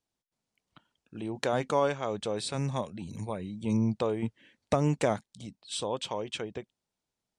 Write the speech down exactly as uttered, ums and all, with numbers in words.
了解該校在新學年為應對登革熱所採取的